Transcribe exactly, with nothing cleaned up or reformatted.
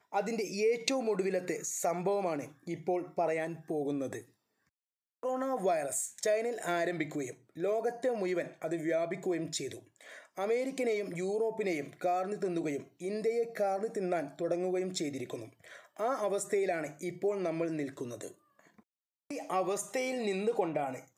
അതിൻ്റെ ഏറ്റവും ഒടുവിലത്തെ സംഭവമാണ് ഇപ്പോൾ പറയാൻ പോകുന്നത്. കൊറോണ വൈറസ് ചൈനയിൽ ആരംഭിക്കുകയും ലോകത്തെ മുഴുവൻ അത് വ്യാപിക്കുകയും ചെയ്തു. അമേരിക്കനെയും യൂറോപ്പിനെയും കാർന്നു തിന്നുകയും ഇന്ത്യയെ കാർന്നു തിന്നാൻ തുടങ്ങുകയും ചെയ്തിരിക്കുന്നു. ആ അവസ്ഥയിലാണ് ഇപ്പോൾ നമ്മൾ നിൽക്കുന്നത്. ഈ അവസ്ഥയിൽ നിന്നുകൊണ്ടാണ്